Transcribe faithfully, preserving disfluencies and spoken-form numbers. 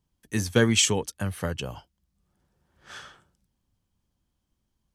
is very short and fragile.